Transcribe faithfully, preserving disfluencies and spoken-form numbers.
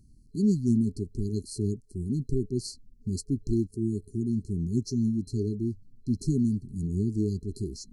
Any unit of product sold for any purpose must be paid for according to a marginal utility determined in all the application.